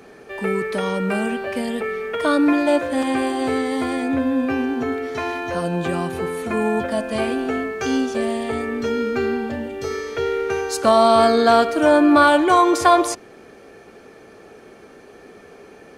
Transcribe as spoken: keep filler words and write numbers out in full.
Ut av mörker, gamle vän, kan jag få fråga dig igen? Ska alla drömmar långsamt